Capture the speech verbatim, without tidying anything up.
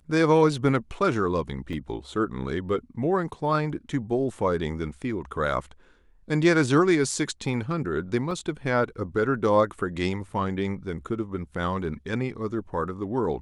They have always been a pleasure-loving people, certainly, but more inclined to bullfighting than fieldcraft, and yet as early as sixteen hundred they must have had a better dog for game-finding than could have been found in any other part of the world.